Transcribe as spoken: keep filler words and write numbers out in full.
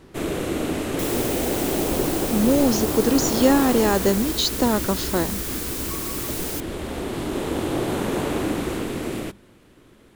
музыку, друзья рядом, мечта кафе.